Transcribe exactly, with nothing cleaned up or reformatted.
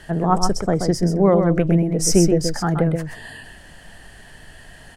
And lots of places in the world are beginning to see this kind of